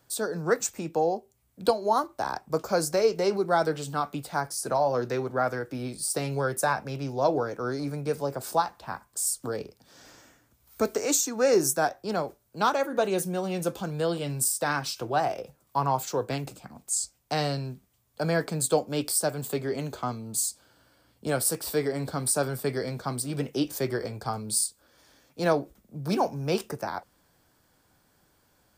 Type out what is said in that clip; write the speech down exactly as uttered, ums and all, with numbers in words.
certain rich people don't want that because they, they would rather just not be taxed at all, or they would rather it be staying where it's at, maybe lower it, or even give like a flat tax rate. But the issue is that, you know, not everybody has millions upon millions stashed away on offshore bank accounts. And Americans don't make seven-figure incomes, you know, six-figure incomes, seven-figure incomes, even eight-figure incomes. You know, we don't make that.